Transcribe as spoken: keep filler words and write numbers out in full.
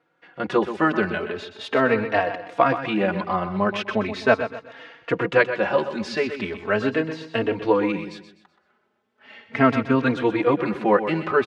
until further notice starting at five p m on March twenty-seventh to protect the health and safety of residents and employees. County buildings will be open for in-person